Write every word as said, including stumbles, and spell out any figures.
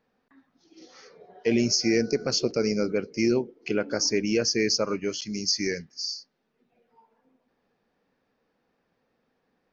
El incidente pasó tan inadvertido que la cacería se desarrolló sin incidentes.